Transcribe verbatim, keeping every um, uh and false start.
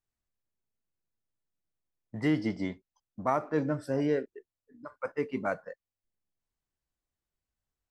जी जी जी। बात तो एकदम सही है, एकदम पते की बात है।